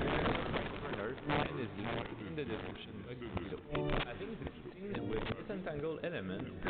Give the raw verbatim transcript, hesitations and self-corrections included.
entrepreneurs and is in the description. I think the key thing with this entangled element